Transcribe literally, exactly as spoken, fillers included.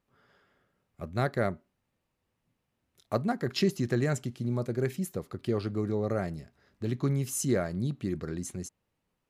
Однако, однако, к чести итальянских кинематографистов, как я уже говорил ранее, далеко не все они перебрались на север.